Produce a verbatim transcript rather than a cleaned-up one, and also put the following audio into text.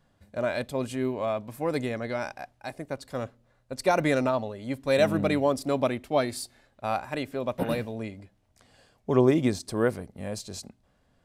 And I, I told you uh, before the game, I go, I, I think that's kind of, that's got to be an anomaly. You've played everybody mm. once, nobody twice. Uh, how do you feel about the lay of the league? Well, the league is terrific. Yeah, it's just